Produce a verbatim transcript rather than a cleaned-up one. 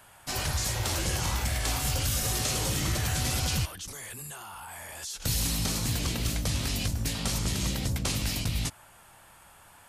Judgment Nice.